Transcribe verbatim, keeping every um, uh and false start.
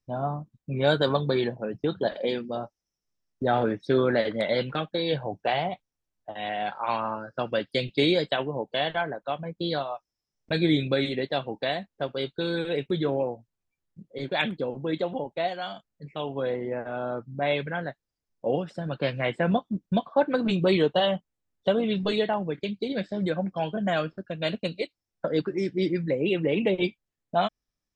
Đó, nhớ tới bánh bi là hồi trước là em ờ, do hồi xưa là nhà em có cái hồ cá, à ờ, xong rồi trang trí ở trong cái hồ cá đó là có mấy cái ờ, mấy cái viên bi để cho hồ cá, xong rồi em cứ em cứ vô, em cứ ăn trộm bi trong hồ cá đó, xong rồi uh, ba em mới nói là ủa sao mà càng ngày sao mất mất hết mấy viên bi rồi ta, sao mấy viên bi ở đâu mà trang trí mà sao giờ không còn cái nào, sao càng ngày nó càng ít. Thôi em cứ im im im lẻn im lẻn đi.